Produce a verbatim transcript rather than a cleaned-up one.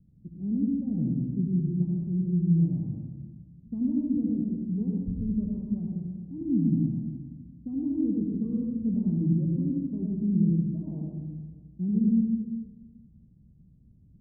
twenty-seven is exactly who you are. Someone who doesn't look, think, or act like anyone else. Someone with the courage to value difference both in yourself and in the